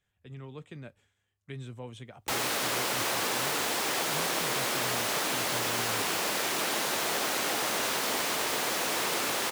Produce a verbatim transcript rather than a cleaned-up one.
And, you know, looking at Rangers have obviously got a point.